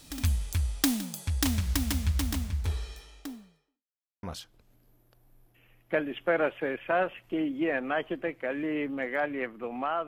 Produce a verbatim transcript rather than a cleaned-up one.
Μας. Καλησπέρα σε εσάς και υγεία να έχετε, καλή μεγάλη εβδομάδα.